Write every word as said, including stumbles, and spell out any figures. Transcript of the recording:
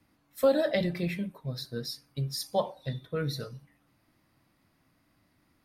Further education courses in sport and tourism.